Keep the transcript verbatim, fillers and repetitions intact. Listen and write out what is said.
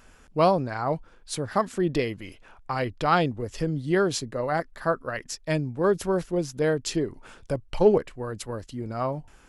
Well now, Sir Humphrey Davy, I dined with him years ago at Cartwright's, and Wordsworth was there too, the poet Wordsworth, you know.